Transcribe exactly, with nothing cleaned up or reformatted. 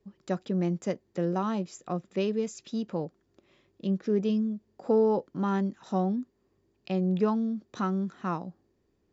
documented the lives of various people, including Koh Mun Hong and Yong Pung How.